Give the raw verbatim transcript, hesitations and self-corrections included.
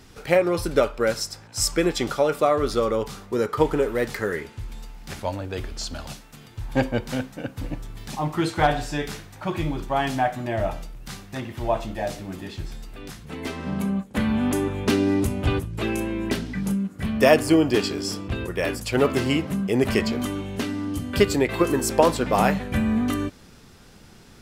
pan-roasted duck breast, spinach and cauliflower risotto with a coconut red curry. If only they could smell it. I'm Chris Krajicek, cooking with Brian McNamara. Thank you for watching Dad's Doing Dishes. Dad's Doing Dishes, where dads turn up the heat in the kitchen. Kitchen equipment sponsored by